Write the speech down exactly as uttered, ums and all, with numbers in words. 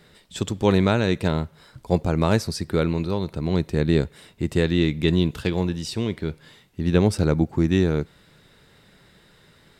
surtout pour les mâles, avec un grand palmarès. On sait que Almanzor, notamment, était allé, euh, était allé gagner une très grande édition et que, évidemment, ça l'a beaucoup aidé. Euh.